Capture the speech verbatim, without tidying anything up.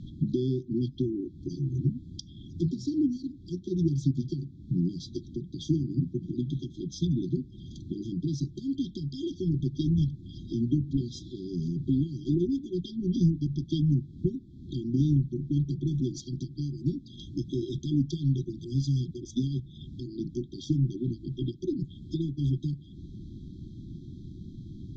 de nuestro pueblo, ¿no? En tercer lugar, hay que diversificar las exportaciones por políticas flexibles, ¿no? De las empresas, tanto estatales como pequeñas industrias eh, privadas. Y lo digo como tengo un hijo que es pequeño, ¿no? También por cuenta propia en Santa Clara, ¿no? Y que está luchando contra esas adversidades en la importación de buenas materias primas. Creo que eso está